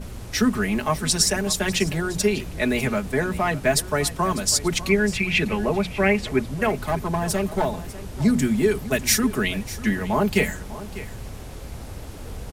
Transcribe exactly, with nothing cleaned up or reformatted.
TruGreen offers a satisfaction guarantee, and they have a verified best price promise, which guarantees you the lowest price with no compromise on quality. You do you. Let TruGreen do your lawn care.